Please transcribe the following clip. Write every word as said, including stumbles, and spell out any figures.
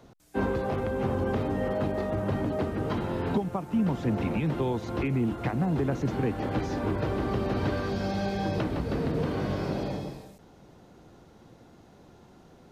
Compartimos sentimientos en el canal de las estrellas.